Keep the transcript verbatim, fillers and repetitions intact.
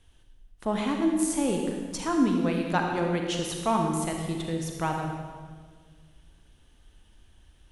"For heaven's sake, tell me where you got your riches from," said he to his brother.